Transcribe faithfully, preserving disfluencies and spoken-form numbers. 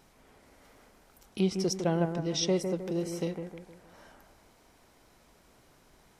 Ista strana pedeset šest do pedeset sedam.